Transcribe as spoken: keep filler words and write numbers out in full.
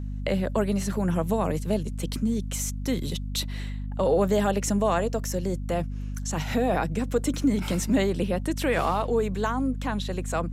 eh, organisationen har varit väldigt teknikstyrt. Och, och vi har liksom varit också lite så här höga på teknikens möjligheter tror jag. Och ibland kanske liksom